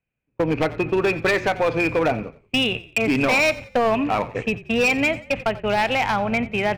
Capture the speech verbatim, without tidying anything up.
Con mi factura impresa puedo seguir cobrando. Sí, excepto si, no. ah, okay. si tienes que facturarle a una entidad